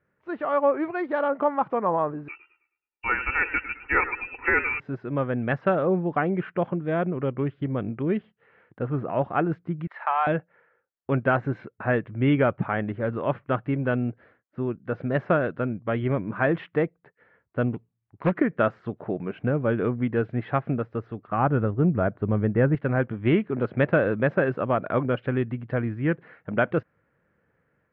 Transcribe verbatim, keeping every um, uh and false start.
fünfzig Euro übrig? Ja, dann komm, mach doch nochmal ein bisschen. Es ist immer, wenn Messer irgendwo reingestochen werden oder durch jemanden durch. Das ist auch alles digital. Und das ist halt mega peinlich. Also oft, nachdem dann so das Messer dann bei jemandem im Hals steckt, dann rückelt das so komisch, ne? Weil irgendwie das nicht schaffen, dass das so gerade da drin bleibt. Sondern wenn der sich dann halt bewegt und das Messer, Messer ist aber an irgendeiner Stelle digitalisiert, dann bleibt das